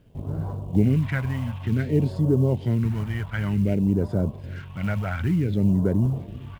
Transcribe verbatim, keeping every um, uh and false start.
گمان کرده اید که نه ارثی به ما خانواده پیامبر میرسد و نه بهره‌ای از آن میبریم؟